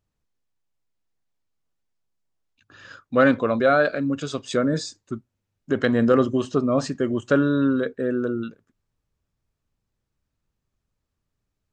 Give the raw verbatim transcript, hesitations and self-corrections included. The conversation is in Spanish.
Bueno, en Colombia hay hay muchas opciones, tú- dependiendo de los gustos, ¿no? Si te gusta el, el-